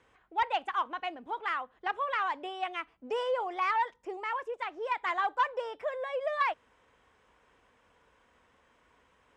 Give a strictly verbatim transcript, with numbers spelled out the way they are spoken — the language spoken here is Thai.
ว่าเด็กจะออกมาเป็นเหมือนพวกเราแล้วพวกเราอ่ะดียังไงดีอยู่แล้วถึงแม้ว่าชีวิตจะเหี้ยแต่เราก็ดีขึ้นเรื่อยๆ